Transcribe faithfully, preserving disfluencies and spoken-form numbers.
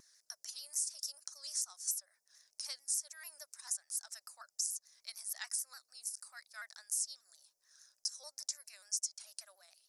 A painstaking police officer, considering the presence of a corpse in His Excellency's courtyard unseemly, told the dragoons to take it away.